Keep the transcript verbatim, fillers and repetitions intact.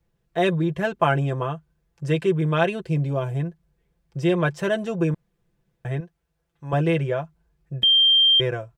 ऐं बीठल पाणीअ मां जेके बीमारियूं थींदियूं आहिनि जीअं मच्छरनि जूं बीमारियूं आहिनि, मलेरिया वग़ैरह।